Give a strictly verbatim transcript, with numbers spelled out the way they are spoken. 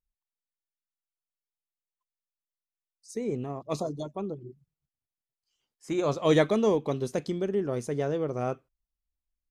Sí, no, o sea, ya cuando... Sí, o, o ya cuando, cuando está Kimberly Loaiza ya de verdad